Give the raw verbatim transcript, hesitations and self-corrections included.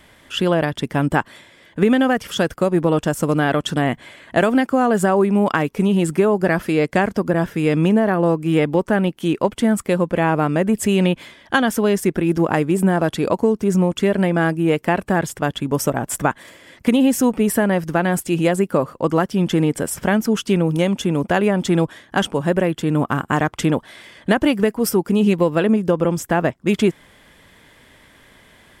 Schillera či Kanta. Vymenovať všetko by bolo časovo náročné. Rovnako ale zaujmú aj knihy z geografie, kartografie, mineralógie, botaniky, občianskeho práva, medicíny a na svoje si prídu aj vyznávači okultizmu, čiernej mágie, kartárstva či bosoráctva. Knihy sú písané v dvanástich jazykoch, od latinčiny cez francúzštinu, nemčinu, taliančinu až po hebrejčinu a arabčinu. Napriek veku sú knihy vo veľmi dobrom stave. Vyčí